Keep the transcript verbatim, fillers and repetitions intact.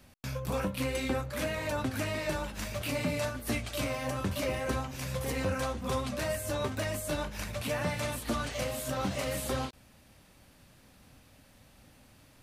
Porque yo creo, creo que yo te quiero, quiero. Te robo un beso, beso. ¿Qué harías con eso, eso?